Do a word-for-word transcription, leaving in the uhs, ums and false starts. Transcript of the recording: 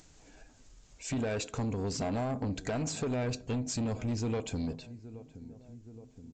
Vielleicht kommt Rosanna und ganz vielleicht bringt sie noch Lieselotte mit.